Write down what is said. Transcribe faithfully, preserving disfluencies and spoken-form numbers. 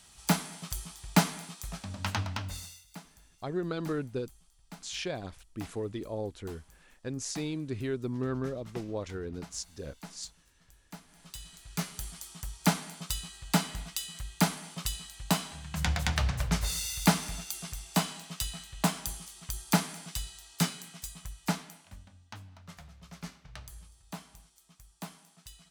I remembered that shaft before the altar, and seemed to hear the murmur of the water in its depths.